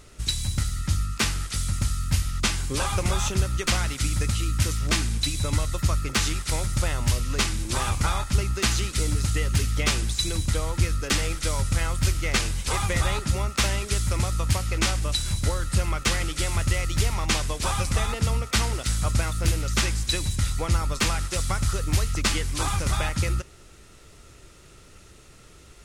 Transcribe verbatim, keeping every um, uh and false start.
Let the motion of your body be the key, cause we be the motherfucking G-Funk family. Now I'll play the G in this deadly game. Snoop Dogg is the name, dog pounds the game. If it ain't one thing, it's a motherfucking other. Word to my granny and my daddy and my mother. Whether standing on the corner or bouncing in a six deuce. When I was locked up, I couldn't wait to get loose, cause back in the